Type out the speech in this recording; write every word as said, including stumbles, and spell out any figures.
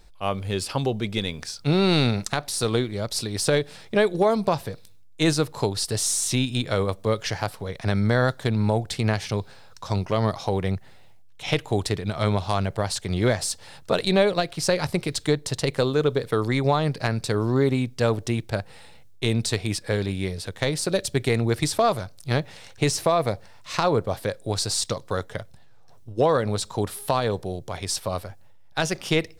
um, his humble beginnings. Mm, absolutely, absolutely. So, you know, Warren Buffett is, of course, the C E O of Berkshire Hathaway, an American multinational conglomerate holding headquartered in Omaha, Nebraska, in the U S. But, you know, like you say, I think it's good to take a little bit of a rewind and to really delve deeper into his early years, okay? So let's begin with his father. You know, his father, Howard Buffett, was a stockbroker. Warren was called Fireball by his father. As a kid,